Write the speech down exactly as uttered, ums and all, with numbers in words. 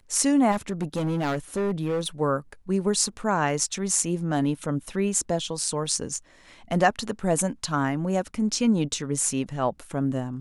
Soon after beginning our third year's work, we were surprised to receive money from three special sources, and up to the present time we have continued to receive help from them.